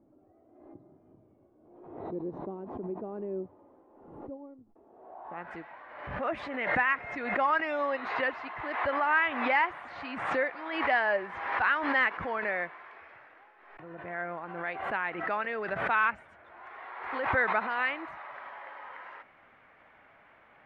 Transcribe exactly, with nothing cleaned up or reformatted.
Good response from Egonu. Storm. Bonsu pushing it back to Egonu, and does she clip the line? Yes, she certainly does. Found that corner. The libero on the right side. Egonu with a fast flipper behind.